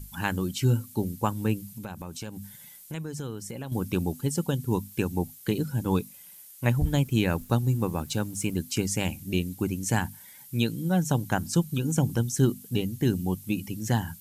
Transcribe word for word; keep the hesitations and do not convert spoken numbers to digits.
Hà Nội trưa cùng Quang Minh và Bảo Trâm. Ngay bây giờ sẽ là một tiểu mục hết sức quen thuộc, tiểu mục Ký ức Hà Nội. Ngày hôm nay thì Quang Minh và Bảo Trâm xin được chia sẻ đến quý thính giả những dòng cảm xúc, những dòng tâm sự đến từ một vị thính giả